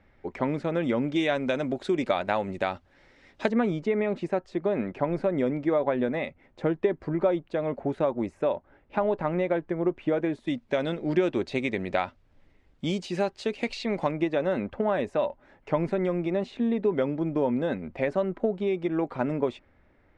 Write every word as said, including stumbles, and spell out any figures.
경선을 연기해야 한다는 목소리가 나옵니다. 하지만 이재명 지사 측은 경선 연기와 관련해 절대 불가 입장을 고수하고 있어 향후 당내 갈등으로 비화될 수 있다는 우려도 제기됩니다. 이 지사 측 핵심 관계자는 통화에서 경선 연기는 실리도 명분도 없는 대선 포기의 길로 가는 것이